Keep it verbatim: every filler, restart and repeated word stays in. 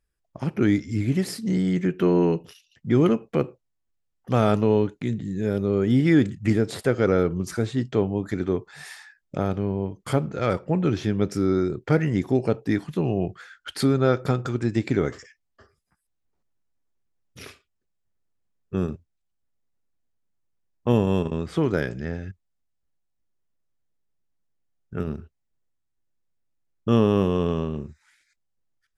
あと、イギリスにいると、ヨーロッパ、まあ、あの、あの イーユー 離脱したから難しいと思うけれど、あの、かん、あ、今度の週末、パリに行こうかっていうことも普通な感覚でできるわけ。うん。うんうんうん、そうだよね。うん。うんうんうん。